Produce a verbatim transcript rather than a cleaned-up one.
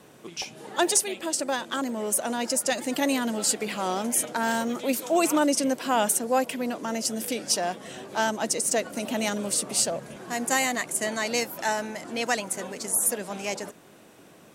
I'm just really passionate about animals, and I just don't think any animal should be harmed. Um, we've always managed in the past, so why can we not manage in the future? Um, I just don't think any animal should be shot. I'm Diane Acton. I live um, near Wellington, which is sort of on the edge of the